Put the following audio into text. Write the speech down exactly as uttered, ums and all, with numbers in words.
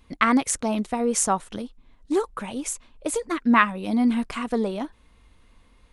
Anne exclaimed very softly, "Look, Grace, isn't that Marion and her cavalier?"